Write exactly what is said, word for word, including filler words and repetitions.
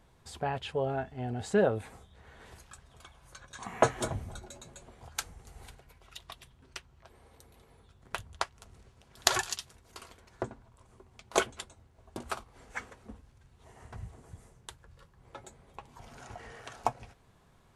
spatula and a sieve.